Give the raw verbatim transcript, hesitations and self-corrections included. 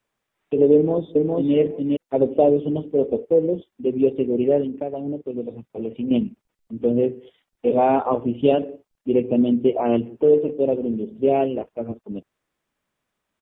que debemos, debemos tener, tener adoptados unos protocolos de bioseguridad en cada uno pues, de los establecimientos. Entonces, se va a oficiar directamente al todo el sector agroindustrial, las casas comerciales.